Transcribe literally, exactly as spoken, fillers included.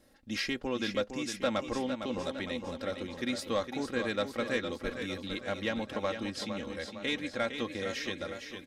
Discepolo del Battista, ma pronto, non appena incontrato il Cristo, a correre dal fratello per dirgli: abbiamo trovato il Signore. È il ritratto che esce dalla